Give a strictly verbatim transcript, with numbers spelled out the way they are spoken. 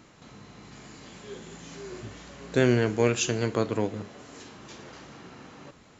ты мне больше не подруга